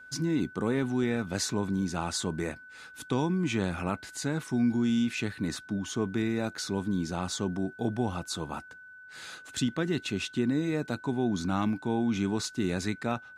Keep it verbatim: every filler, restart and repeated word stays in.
z něj projevuje ve slovní zásobě. V tom, že hladce fungují všechny způsoby, jak slovní zásobu obohacovat. V případě češtiny je takovou známkou živosti jazyka